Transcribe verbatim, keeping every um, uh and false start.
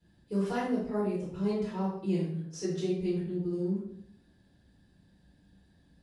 "You'll find the party at the Pine Top Inn," said J. Pinkney Bloom.